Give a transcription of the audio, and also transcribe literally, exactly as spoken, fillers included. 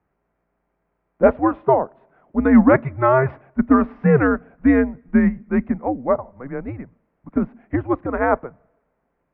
That's where it starts. When they recognize that they're a sinner, then they, they can, oh, wow, maybe I need him. Because here's what's going to happen.